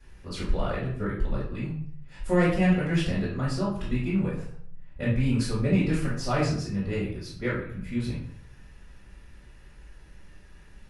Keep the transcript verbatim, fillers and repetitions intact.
was replied very politely, for I can't understand it myself to begin with, and being so many different sizes in a day is very confusing.